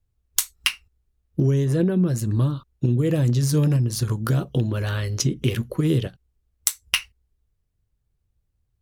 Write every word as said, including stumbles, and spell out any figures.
Weza n'amazima ngu erangi zoona niziruga omu rangi erikwera?